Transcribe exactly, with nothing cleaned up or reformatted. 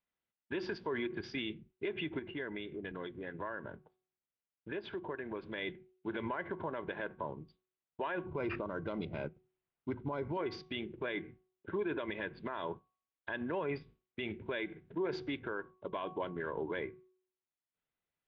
This is for you to see if you could hear me in a noisy environment. This recording was made with the microphone of the headphones while placed on our dummy head, with my voice being played through the dummy head's mouth and noise being played through a speaker about one meter away.